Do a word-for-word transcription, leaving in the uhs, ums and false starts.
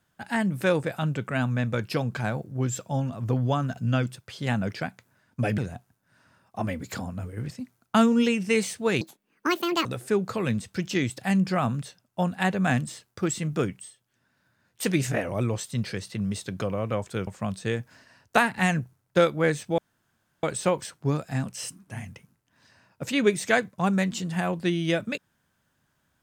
And Velvet Underground member John Cale was on the one-note piano track. Maybe that. I mean, we can't know everything. Only this week, I found out that Phil Collins produced and drummed on Adam Ant's Puss in Boots. To be fair, I lost interest in Mister Goddard after Frontier. That and Dirk Wears White Socks were outstanding. A few weeks ago, I mentioned how the uh, mix